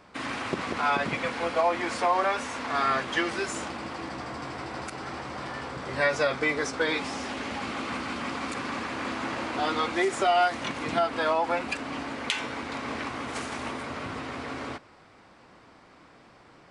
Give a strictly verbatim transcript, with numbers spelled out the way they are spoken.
Uh, you can put all your sodas, uh, juices. It has a bigger space. And on this side, you have the oven.